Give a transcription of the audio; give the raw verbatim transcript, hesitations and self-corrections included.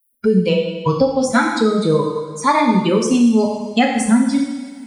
分で男さん頂上、さらに稜線を約さんじゅっ